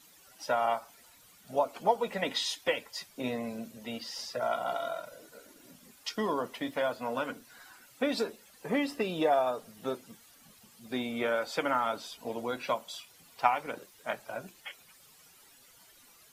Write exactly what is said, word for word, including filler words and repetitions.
uh, what what we can expect in this uh, tour of two thousand eleven. Who's it? Who's the uh, the the uh, seminars or the workshops targeted at, David?